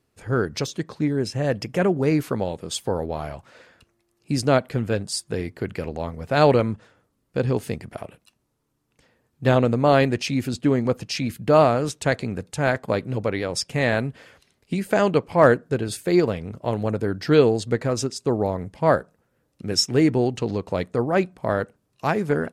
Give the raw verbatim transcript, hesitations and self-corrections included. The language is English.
her just to clear his head, to get away from all this for a while. He's not convinced they could get along without him, but he'll think about it. Down in the mine, the chief is doing what the chief does, teching the tech like nobody else can. He found a part that is failing on one of their drills because it's the wrong part, mislabeled to look like the right part, either